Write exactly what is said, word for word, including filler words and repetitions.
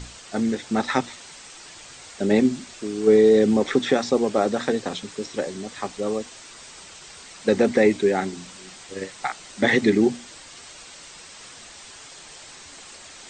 أمن في متحف. تمام، والمفروض في عصابة بقى دخلت عشان تسرق المتحف دوت. ده ده بدايته يعني. بهدلوه.